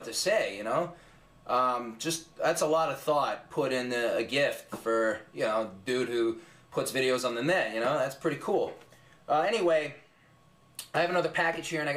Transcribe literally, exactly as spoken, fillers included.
to say, you know. Um, just that's a lot of thought put in the, a gift for, you know, dude who puts videos on the net, you know. That's pretty cool. Uh, anyway, I have another package here, and I got